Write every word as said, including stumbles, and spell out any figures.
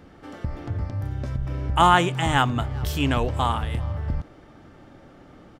I am Kino Eye.